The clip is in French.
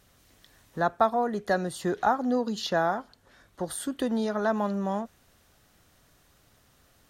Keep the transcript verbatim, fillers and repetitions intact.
La parole est à Monsieur Arnaud Richard, pour soutenir l'amendement